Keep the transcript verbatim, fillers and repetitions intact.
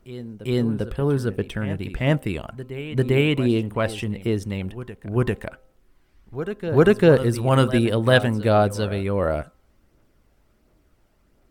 In the, in the Pillars of Eternity pantheon, the deity, the deity in question is named Woodica. Woodica, Woodica is one of the eleven gods of Eora.